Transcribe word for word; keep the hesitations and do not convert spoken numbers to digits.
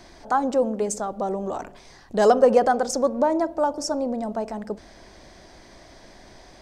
Tanjung, Desa Balunglor. Dalam kegiatan tersebut banyak pelaku seni menyampaikan ke